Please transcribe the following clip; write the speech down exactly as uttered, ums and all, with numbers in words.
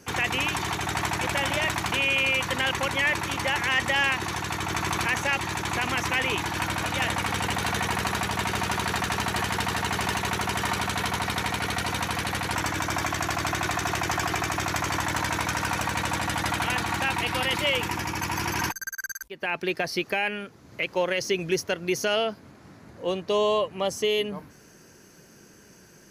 Tadi kita lihat di knalpotnya tidak ada asap sama sekali. Lihat. Mantap Eco Racing. Kita aplikasikan Eco Racing blister diesel untuk mesin